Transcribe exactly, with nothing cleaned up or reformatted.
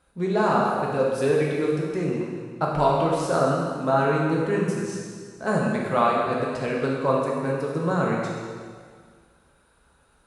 We laugh at the absurdity of the thing, a powdered son marrying a princess, and we cry at the terrible consequence of the marriage.